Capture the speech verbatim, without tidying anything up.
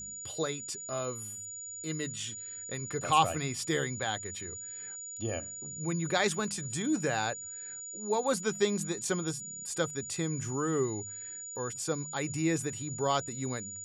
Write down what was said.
plate of image and cacophony right. staring back at you. Yeah. When you guys went to do that, what was the things that some of the stuff that Tim drew or some ideas that he brought that you went,